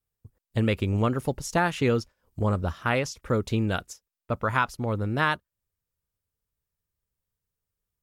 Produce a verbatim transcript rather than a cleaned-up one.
and making wonderful pistachios one of the highest protein nuts. But perhaps more than that,